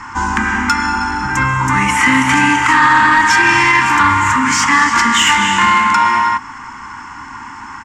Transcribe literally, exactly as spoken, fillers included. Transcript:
灰色的大街仿佛下着雪。